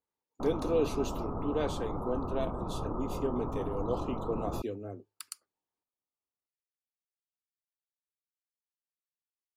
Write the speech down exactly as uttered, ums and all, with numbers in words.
Dentro de su estructura se encuentra el Servicio Meteorológico Nacional.